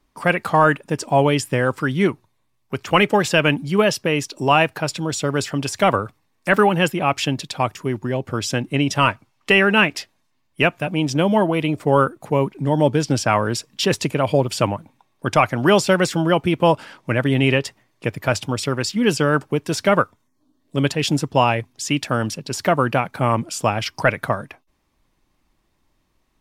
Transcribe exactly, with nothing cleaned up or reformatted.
credit card that's always there for you. With twenty-four seven U S-based live customer service from Discover, everyone has the option to talk to a real person anytime, day or night. Yep, that means no more waiting for, quote, normal business hours just to get a hold of someone. We're talking real service from real people whenever you need it. Get the customer service you deserve with Discover. Limitations apply. See terms at discover.com slash credit card.